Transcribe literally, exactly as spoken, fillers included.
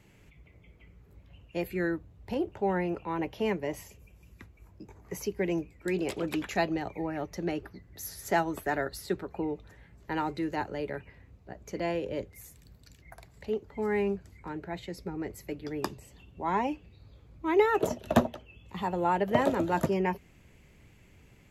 If you're paint pouring on a canvas, the secret ingredient would be treadmill oil to make cells that are super cool, and I'll do that later. But today it's paint pouring on Precious Moments figurines. Why? Why not? I have a lot of them. I'm lucky enough